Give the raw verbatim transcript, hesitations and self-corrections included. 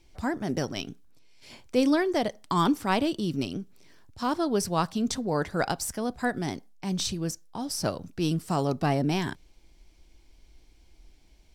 apartment building. They learned that on Friday evening, Pava was walking toward her upscale apartment, and she was also being followed by a man.